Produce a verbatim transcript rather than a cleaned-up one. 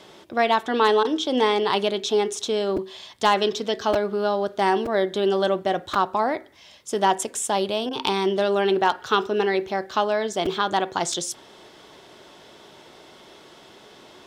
right after my lunch, and then I get a chance to dive into the color wheel with them. We're doing a little bit of pop art, so that's exciting, and they're learning about complementary pair colors and how that applies to